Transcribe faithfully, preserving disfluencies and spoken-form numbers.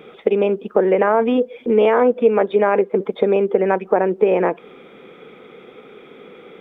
trasferimenti con le navi, neanche immaginare semplicemente le navi quarantena.